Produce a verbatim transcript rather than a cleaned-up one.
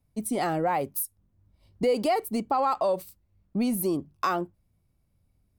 and right. They get the power of reason and